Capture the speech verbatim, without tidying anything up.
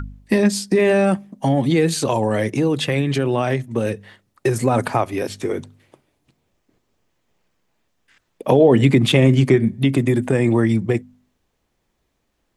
It's yeah, oh yeah, it's all right. It'll change your life, but there's a lot of caveats to it. Or you can change. You can you can do the thing where you make